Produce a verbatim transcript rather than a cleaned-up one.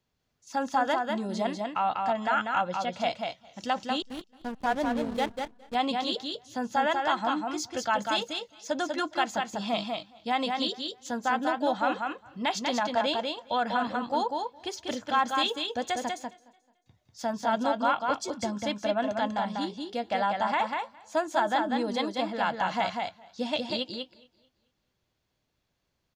संसाधन नियोजन करना आवश्यक है। मतलब कि संसाधन नियोजन यानी कि संसाधन का हम किस प्रकार से सदुपयोग कर सकते हैं, यानी कि संसाधनों को हम नष्ट न करें और हम उनको किस प्रकार से बचा सकते हैं। संसाधनों का उचित ढंग से प्रबंध करना ही क्या कहलाता है? संसाधन नियोजन कहलाता है। यह एक